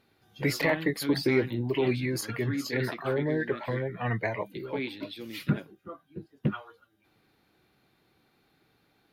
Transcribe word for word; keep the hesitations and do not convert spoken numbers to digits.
These tactics would be of little use against an armored opponent on a battlefield.